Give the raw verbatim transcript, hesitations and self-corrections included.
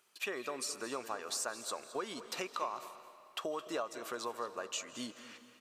片语动词的用法有三种，我以 take off 脱掉这个 phrasal verb 来举例。